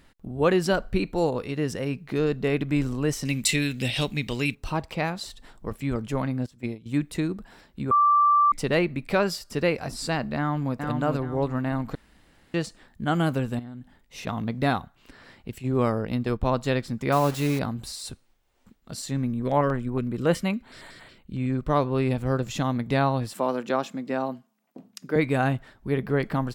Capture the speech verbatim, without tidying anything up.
What is up, people? It is a good day to be listening to the Help Me Believe podcast, or if you are joining us via YouTube, you are today because today I sat down with down another with world-renowned Christian, none other than Sean McDowell. If you are into apologetics and theology, I'm su- assuming you are, or you wouldn't be listening. You probably have heard of Sean McDowell, his father, Josh McDowell. Great guy. We had a great conversation